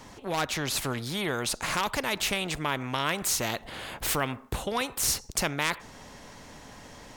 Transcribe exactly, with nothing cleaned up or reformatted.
Watchers for years, how can I change my mindset from points to max?